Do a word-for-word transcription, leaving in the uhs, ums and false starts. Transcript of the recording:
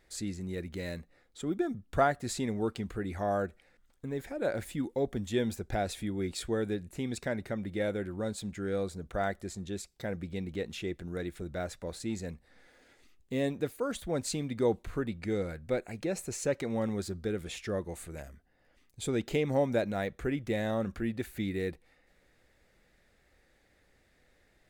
season yet again. So we've been practicing and working pretty hard. And they've had a, a few open gyms the past few weeks where the team has kind of come together to run some drills and to practice and just kind of begin to get in shape and ready for the basketball season. And the first one seemed to go pretty good, but I guess the second one was a bit of a struggle for them. So they came home that night pretty down and pretty defeated.